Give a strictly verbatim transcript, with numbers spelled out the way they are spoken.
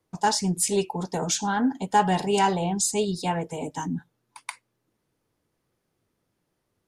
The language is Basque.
zintzilik urte osoan eta berria lehen sei hilabeteetan.